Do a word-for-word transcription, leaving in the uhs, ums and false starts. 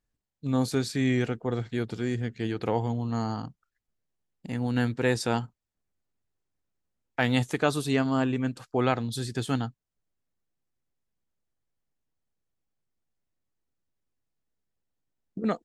No sé si recuerdas que yo te dije que yo trabajo en una, en una empresa. En este caso se llama Alimentos Polar, no sé si te suena. Bueno,